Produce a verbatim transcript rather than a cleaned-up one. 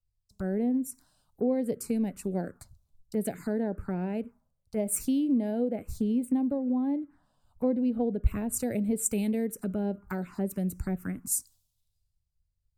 burdens, or is it too much work? Does it hurt our pride? Does he know that he's number one? Or do we hold the pastor and his standards above our husband's preference?